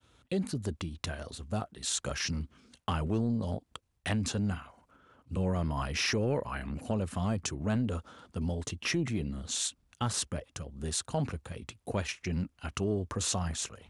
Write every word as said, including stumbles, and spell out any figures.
Into the details of that discussion I will not enter now, nor am I sure I am qualified to render the multitudinous aspect of this complicated question at all precisely.